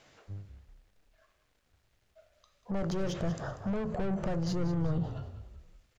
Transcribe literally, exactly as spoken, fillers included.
Надежда, мой ком подземной.